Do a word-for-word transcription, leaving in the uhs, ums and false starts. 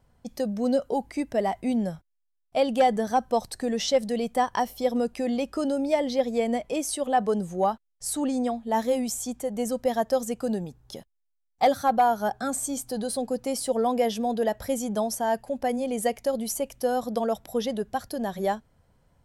Boone occupe la une. El Gad rapporte que le chef de l'État affirme que l'économie algérienne est sur la bonne voie, soulignant la réussite des opérateurs économiques. El Khabar insiste de son côté sur l'engagement de la présidence à accompagner les acteurs du secteur dans leurs projets de partenariat.